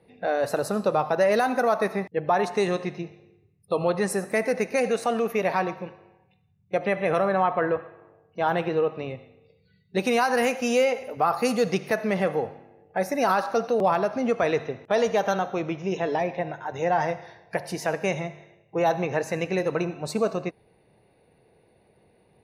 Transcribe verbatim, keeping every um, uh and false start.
सल्लल्लाहु अलैहि वसल्लम तो बाकायदा ऐलान करवाते थे जब बारिश तेज होती थी तो मुअज्जिन से कहते थे कह दो सल्लू फी रिहालिकुम, कि अपने अपने घरों में नमाज़ पढ़ लो, कि आने की ज़रूरत नहीं है। लेकिन याद रहे कि ये वाकई जो दिक्कत में है वो ऐसे नहीं, आजकल तो वो हालत नहीं जो पहले थे। पहले क्या था, ना कोई बिजली है, लाइट है, ना अंधेरा है, कच्ची सड़कें हैं, कोई आदमी घर से निकले तो बड़ी मुसीबत होती।